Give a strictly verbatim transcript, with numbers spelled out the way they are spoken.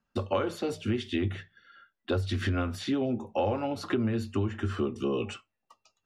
Es ist äußerst wichtig, dass die Finanzierung ordnungsgemäß durchgeführt wird.